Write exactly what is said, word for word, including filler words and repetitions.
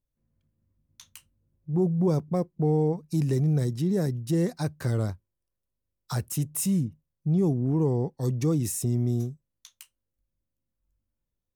Gbogbo àpapọ̀ ilẹ̀ ní Nàìjíríà jẹ àkàrà àti tíì ní òwúrọ̀ ọjọ́ Ìsinmi.